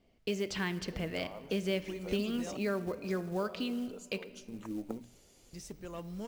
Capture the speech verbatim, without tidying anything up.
Is it time to pivot? Is if things you're you're working...